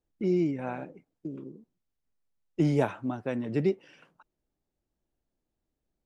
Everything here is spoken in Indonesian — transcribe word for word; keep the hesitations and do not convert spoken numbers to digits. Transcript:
Iya, itu. Iya, makanya. Jadi